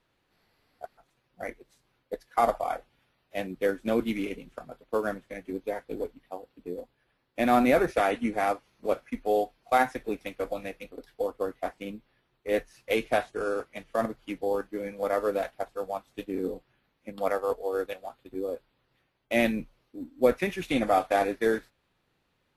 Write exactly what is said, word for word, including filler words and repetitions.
right? It's, it's codified, and there's no deviating from it. The program is going to do exactly what you tell it to do. And on the other side, you have what people classically think of when they think of exploratory testing. It's a tester in front of a keyboard doing whatever that tester wants to do in whatever order they want to do it. And what's interesting about that is there's